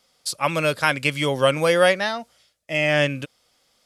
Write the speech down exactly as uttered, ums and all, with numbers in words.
So I'm going to kind of give you a runway right now. And